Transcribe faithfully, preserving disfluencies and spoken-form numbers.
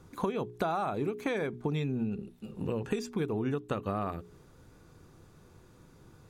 거의 없다. 이렇게 본인 뭐 페이스북에다 올렸다가